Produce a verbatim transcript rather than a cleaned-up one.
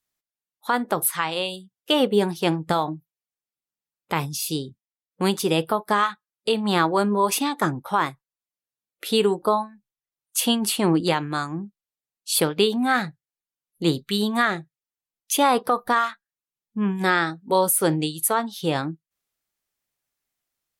反独裁的革命行动。但是每一个国家的命运无啥共款。譬如讲，亲像也门、叙利亚、利比亚这个国家，毋若无顺利转型。